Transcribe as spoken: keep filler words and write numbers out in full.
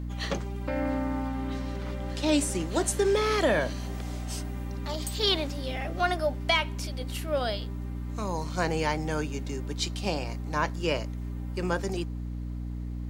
Casey, what's the matter? I hate it here. I want to go back to Detroit. Oh, honey, I know you do, but you can't. Not yet. Your mother needs...